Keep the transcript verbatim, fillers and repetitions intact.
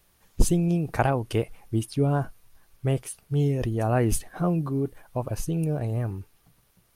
Singing karaoke with Joa makes me realize how good of a singer I am.